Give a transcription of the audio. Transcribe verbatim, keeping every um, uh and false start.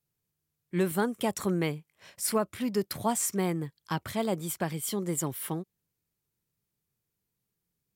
Le vingt-quatre mai, soit plus de trois semaines après la disparition des enfants,